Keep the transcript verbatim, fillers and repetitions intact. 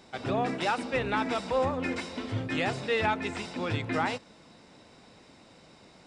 A dog gasping at the bone, just the opposite fully crying.